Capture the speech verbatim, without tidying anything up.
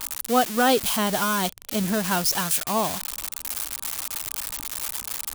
What right had I in her house after all?